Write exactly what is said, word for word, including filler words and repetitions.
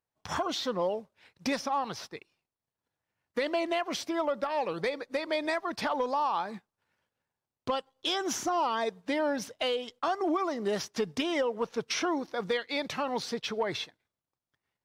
personal dishonesty. They may never steal a dollar. They, they may never tell a lie. But inside, there's an unwillingness to deal with the truth of their internal situation.